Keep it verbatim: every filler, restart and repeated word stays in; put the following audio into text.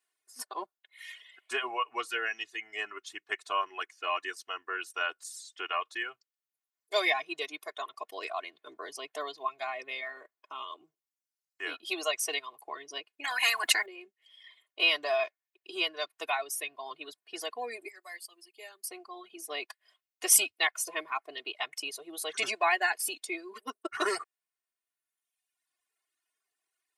So, Did, was there anything in which he picked on, like, the audience members that stood out to you? Oh, yeah, he did. He picked on a couple of the audience members. Like, there was one guy there, um, yeah. he, he was, like, sitting on the corner. He's like, you know, hey, what's your name? And, uh, he ended up, the guy was single, and he was, he's like, oh, you're here by yourself? He's like, yeah, I'm single. He's like, the seat next to him happened to be empty, so he was like, did you buy that seat, too?